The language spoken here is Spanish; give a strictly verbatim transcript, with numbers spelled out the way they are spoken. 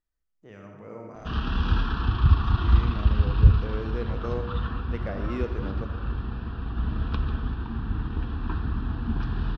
Ya yo no puedo más. Sí, mano, yo, yo te, te noto decaído, te noto